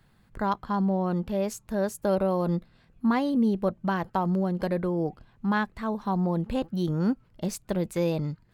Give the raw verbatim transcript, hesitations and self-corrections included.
เพราะฮอร์โมนเทสโทสเตอโรนไม่มีบทบาทต่อมวลกระดูกมากเท่าฮอร์โมนเพศหญิงเอสโตรเจน